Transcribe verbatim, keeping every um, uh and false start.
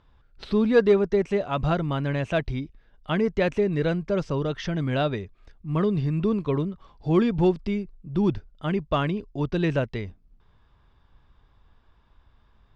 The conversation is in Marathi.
सूर्यदेवतेचे आभार मानण्यासाठी आणि त्याचे निरंतर संरक्षण मिळावे म्हणून हिंदूंकडून होळीभोवती दूध आणि पाणी ओतले जाते.